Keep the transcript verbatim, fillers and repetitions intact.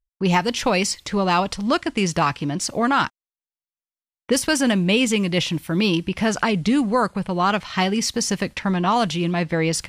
We have the choice to allow it to look at these documents or not. This was an amazing addition for me because I do work with a lot of highly specific terminology in my various